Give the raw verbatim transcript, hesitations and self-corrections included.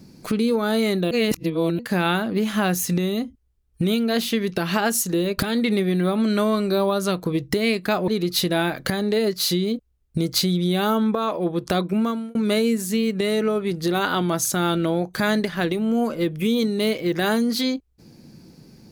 Kuri wayenda niboneka bihasire ningashi bitahasire kandi nibinura munonga waza kubiteeka oririkira kandi eki nikiyamba obutaguma mu maizi reero bigira amasaano kandi harimu ebyine erangi